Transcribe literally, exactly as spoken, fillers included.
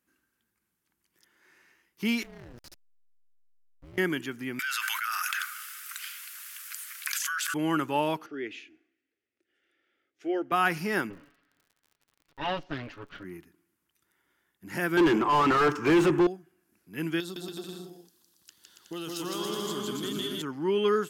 He is the image of the invisible God, the firstborn of all creation. For by him all things were created, in heaven and on earth, visible and invisible, whether thrones or dominions or rulers